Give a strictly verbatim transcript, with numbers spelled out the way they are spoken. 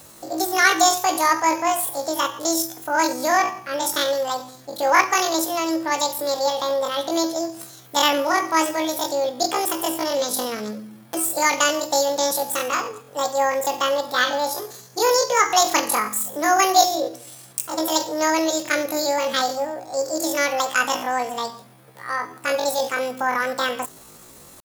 It is not just for job purpose, it is at least for your understanding. Like if you work on a machine learning projects in a real time, then ultimately there are more possibilities that you will become successful in machine learning. Once you are done with the internships and all, like you once you are done with graduation, you need to apply for jobs. No one will, I can say like no one will come to you and hire you. It, it is not like other roles, like uh, companies will come for on campus